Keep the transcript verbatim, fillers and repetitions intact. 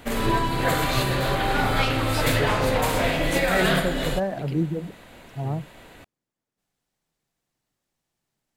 पता है अभी जब हाँ